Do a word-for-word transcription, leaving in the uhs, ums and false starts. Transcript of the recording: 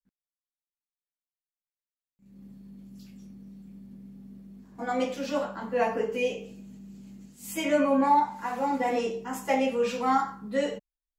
On en met toujours un peu à côté. C'est le moment, avant d'aller installer vos joints, de